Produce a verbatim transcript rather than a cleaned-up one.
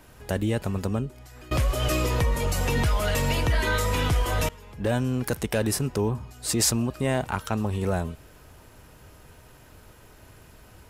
tadi ya teman-teman. Dan ketika disentuh, si semutnya akan menghilang.